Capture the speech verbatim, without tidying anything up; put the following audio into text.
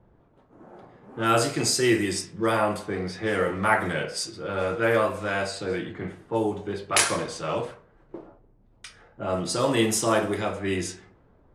Now, as you can see, these round things here are magnets. Uh, they are there so that you can fold this back on itself. Um, so on the inside we have these